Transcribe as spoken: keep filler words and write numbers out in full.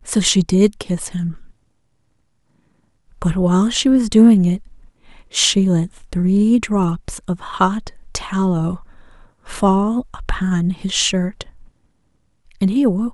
So she did kiss him. But while she was doing it, she let three drops of hot tallow fall upon his shirt, and he awoke.